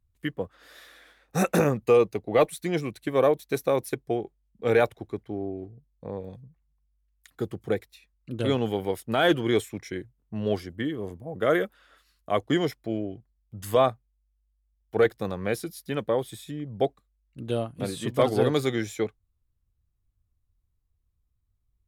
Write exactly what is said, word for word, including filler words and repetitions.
пипа. та, та, когато стигнеш до такива работи, те стават все по-рядко като, а, като проекти. Да. Примерно в, в най-добрия случай, може би, в България, ако имаш по два проекта на месец, ти направил си си бог. Да. Нали? И, и това говорим за режисьор.